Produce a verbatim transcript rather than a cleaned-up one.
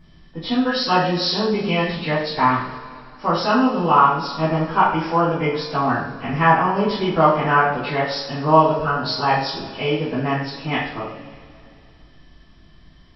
The timber sledges soon began to drift back, for some of the logs had been cut before the big storm, and had only to be broken out of the drifts and rolled upon the sleds with the aid of the men's cant hook.